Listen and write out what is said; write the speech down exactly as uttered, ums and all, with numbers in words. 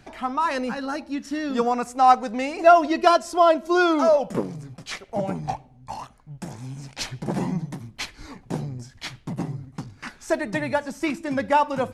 Hermione. I like you too. You want to snog with me? No, you got swine flu. Oh. Cedric Diggory got deceased in the goblet of